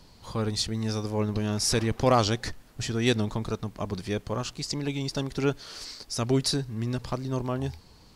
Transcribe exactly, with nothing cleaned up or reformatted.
cholernie siebie niezadowolony, bo miałem serię porażek. Musiał to jedną konkretną, albo dwie porażki z tymi legionistami, którzy zabójcy mi napadli normalnie.